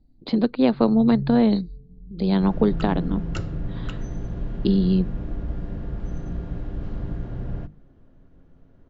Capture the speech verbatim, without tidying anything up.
Siento que ya fue un momento de, de ya no ocultar, ¿no? Y